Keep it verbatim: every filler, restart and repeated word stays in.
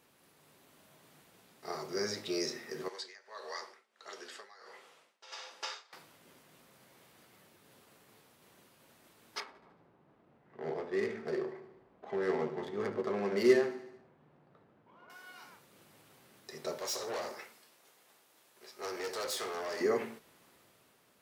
Ah, duas e quinze. Ele vai conseguir repor a guarda. A cara dele foi maior. Vamos lá ver. Aí, ó. Comeu, ele conseguiu reportar numa meia. Tentar passar a guarda. Na meia tradicional aí, ó.